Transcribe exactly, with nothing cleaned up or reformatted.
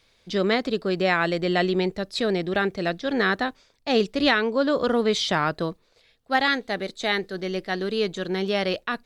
Geometrico ideale dell'alimentazione durante la giornata è il triangolo rovesciato. quaranta per cento delle calorie giornaliere a